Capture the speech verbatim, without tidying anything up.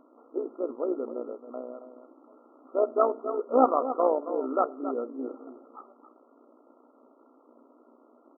He said, wait a minute, man. Said, don't you ever call me lucky again.